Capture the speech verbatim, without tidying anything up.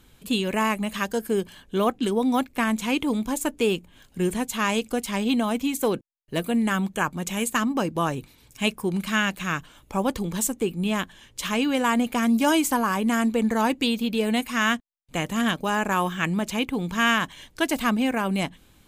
วิธีแรกนะคะก็คือลดหรือว่างดการใช้ถุงพลาสติกหรือถ้าใช้ก็ใช้ให้น้อยที่สุดแล้วก็นำกลับมาใช้ซ้ำบ่อยๆให้คุ้มค่าค่ะเพราะว่าถุงพลาสติกเนี่ยใช้เวลาในการย่อยสลายนานเป็นร้อยปีทีเดียวนะคะแต่ถ้าหากว่าเราหันมาใช้ถุงผ้าก็จะทำให้เราเนี่ย